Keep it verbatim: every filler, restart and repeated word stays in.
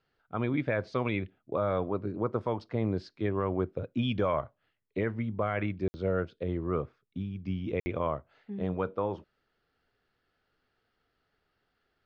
I mean, we've had so many, uh, what the, what the folks came to Skid Row with the E D A R. Everybody deserves a roof. E D A R. Mm-hmm. And what those